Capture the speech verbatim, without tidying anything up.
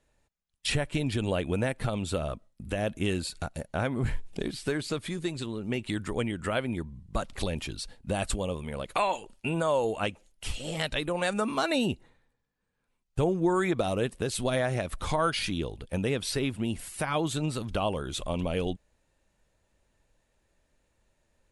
check engine light, when that comes up, that is, I, I'm, there's there's a few things that will make your, when you're driving, your butt clenches. That's one of them. You're like, oh, no, I can't. I don't have the money. Don't worry about it. This is why I have Car Shield, and they have saved me thousands of dollars on my old